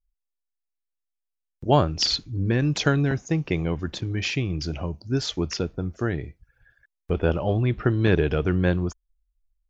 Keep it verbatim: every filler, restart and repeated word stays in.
Once, men turned their thinking over to machines in hope this would set them free, but that only permitted other men with